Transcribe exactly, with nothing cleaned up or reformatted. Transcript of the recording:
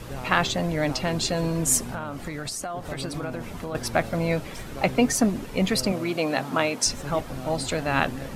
passion, your intentions um, for yourself versus what other people expect from you. I think some interesting reading that might help bolster that